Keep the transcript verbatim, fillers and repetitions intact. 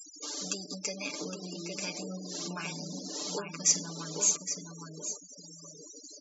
the internet will be regarding my own personal ones, personal ones.